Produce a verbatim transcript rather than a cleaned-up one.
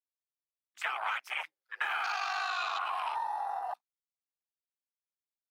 Dorothy, no!